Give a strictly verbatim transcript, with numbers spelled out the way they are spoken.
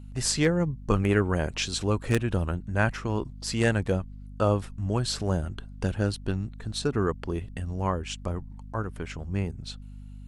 The Sierra Bonita Ranch is located on a natural ciénaga of moist land that has been considerably enlarged by artificial means.